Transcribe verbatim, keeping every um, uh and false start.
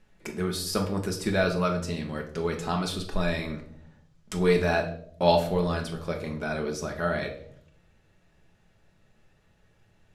There was something with this two thousand eleven team where the way Thomas was playing, the way that all four lines were clicking, that it was like, all right,